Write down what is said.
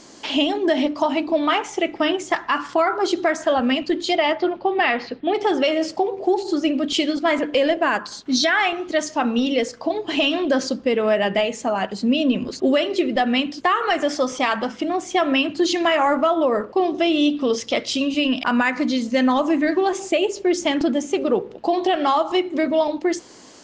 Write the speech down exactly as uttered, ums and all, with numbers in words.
Renda recorre com mais frequência a formas de parcelamento direto no comércio, muitas vezes com custos embutidos mais elevados. Já entre as famílias com renda superior a dez salários mínimos, o endividamento está mais associado a financiamentos de maior valor, com veículos que atingem a marca de dezenove vírgula seis por cento desse grupo, contra nove vírgula um por cento